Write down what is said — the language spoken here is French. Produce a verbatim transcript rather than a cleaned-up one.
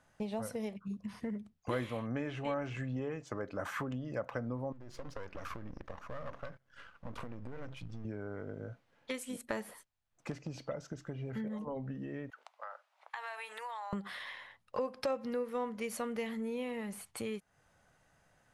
Les gens se Ouais. réveillent. Ouais, ils ont mai, juin, juillet, ça va être la folie. Après novembre, décembre, ça va être la folie. Et parfois, après, entre les deux, là, tu te dis euh, Qu'est-ce qui se passe? qu'est-ce qui se passe? Qu'est-ce que j'ai fait? On m'a Mhm. oublié et tout. Ah bah oui, nous en octobre, novembre, décembre dernier, euh, c'était